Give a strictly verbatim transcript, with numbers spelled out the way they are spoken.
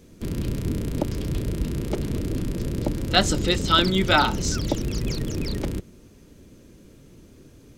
That's the fifth time you've asked.